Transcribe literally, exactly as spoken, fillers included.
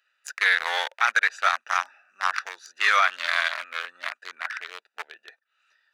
adresáta nášho zdieľania tej našej odpovede.